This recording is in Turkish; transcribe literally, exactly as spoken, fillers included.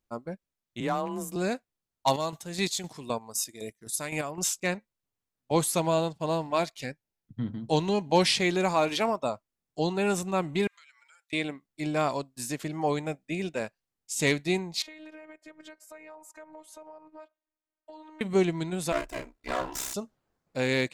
abi. Yalnızlığı avantajı için kullanması gerekiyor. Sen yalnızken, boş zamanın falan varken Hı hı. onu boş şeylere harcama da onun en azından bir bölümünü diyelim illa o dizi filmi oyuna değil de sevdiğin şeyleri evet yapacaksan yalnızken boş zamanın var. Onun bir bölümünü zaten yalnızsın. Eee,